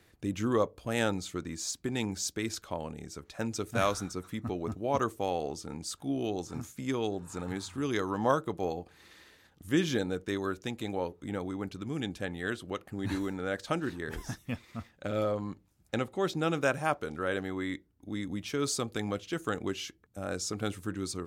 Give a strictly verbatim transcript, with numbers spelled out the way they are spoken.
They drew up plans for these spinning space colonies of tens of thousands of people with waterfalls and schools and fields. And I mean, it's really a remarkable vision that they were thinking, well, you know, we went to the moon in ten years. What can we do in the next hundred years? yeah. um, and of course, none of that happened, right? I mean, we we, we chose something much different, which uh, is sometimes referred to as a